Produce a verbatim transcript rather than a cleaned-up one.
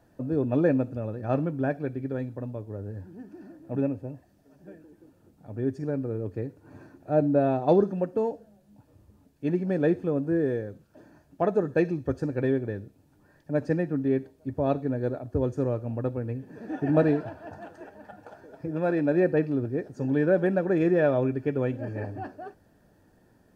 வந்து ஒரு நல்ல எண்ணத்தினால தான். யாருமே பிளாக்கில் டிக்கெட் வாங்கி படம் பார்க்கக்கூடாது அப்படி தானே சார்? அப்படி வச்சுக்கலான்றது ஓகே. அண்ட் அவருக்கு மட்டும் என்றைக்குமே லைஃப்பில் வந்து படத்தோட டைட்டில் பிரச்சனை கிடையவே கிடையாது. ஏன்னா சென்னை டுவெண்ட்டி எயிட், இப்போ ஆர்கே நகர், அடுத்த வல்சர்வாக்கம், வடபழனி, இது மாதிரி இது மாதிரி நிறைய டைட்டில் இருக்குது. ஸோ உங்களுக்கு எதாவது வேணுன்னா கூட ஏரியா அவர்கிட்ட கேட்டு வாங்கிக்கோங்க.